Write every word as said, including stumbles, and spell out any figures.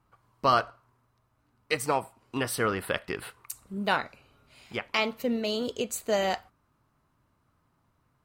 but it's not necessarily effective. No. Yeah. And for me, it's the